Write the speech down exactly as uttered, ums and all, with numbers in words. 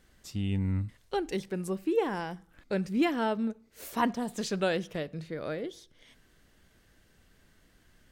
Tien. Und ich bin Sophia. Und wir haben fantastische Neuigkeiten für euch.